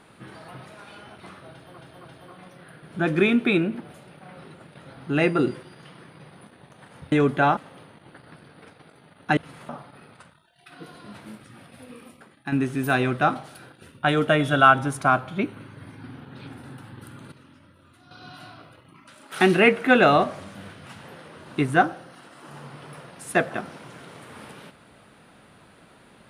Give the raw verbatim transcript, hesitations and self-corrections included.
The green pin label Toyota and this is aorta. Aorta is the largest artery. And red color is the septum.